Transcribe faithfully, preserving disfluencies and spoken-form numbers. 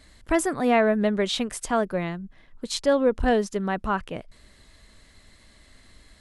Presently I remembered Shink's telegram, which still reposed in my pocket.